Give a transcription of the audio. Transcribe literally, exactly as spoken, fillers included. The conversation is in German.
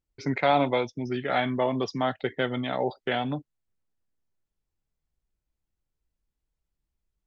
bisschen Karnevalsmusik einbauen. Das mag der Kevin ja auch gerne.